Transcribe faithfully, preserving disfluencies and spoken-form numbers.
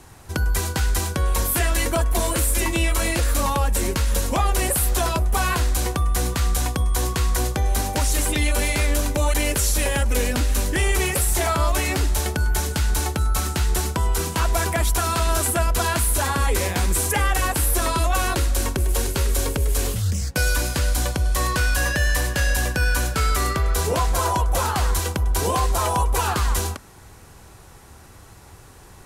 Целый год по улице не выходит он из топа. Пусть счастливым будет щедрым и веселым, а пока что запасаемся рассолом. Опа-опа, опа-опа.